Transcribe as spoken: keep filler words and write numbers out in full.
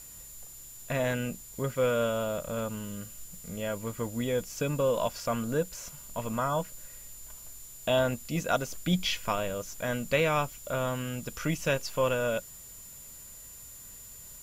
and with a um, yeah with a weird symbol of some lips of a mouth. And these are the speech files, and they are um, the presets for the